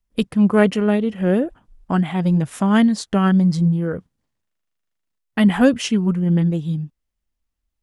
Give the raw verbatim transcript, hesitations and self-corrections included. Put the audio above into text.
It congratulated her on having the finest diamonds in Europe and hoped she would remember him.